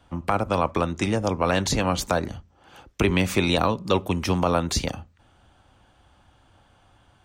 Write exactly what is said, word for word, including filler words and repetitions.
Formen part de la plantilla del València Mestalla, primer filial del conjunt valencià.